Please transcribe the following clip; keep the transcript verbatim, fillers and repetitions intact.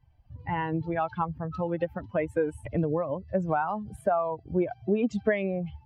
and we all come from totally different places in the world as well. So we, we each bring